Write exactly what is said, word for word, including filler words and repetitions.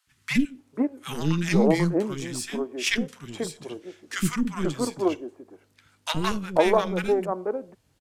Bir, bir ve onun en büyük en projesi, projesi şirk projesidir. projesidir. Küfür projesidir. Küfür projesidir. Allah ve peygambere